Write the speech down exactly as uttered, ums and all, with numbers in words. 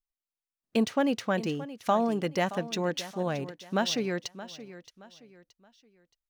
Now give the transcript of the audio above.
In twenty twenty, following the death of George Floyd, Musher